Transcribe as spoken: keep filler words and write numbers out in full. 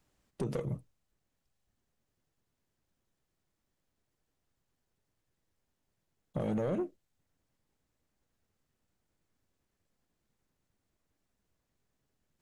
Tu turno. A ver, a ver.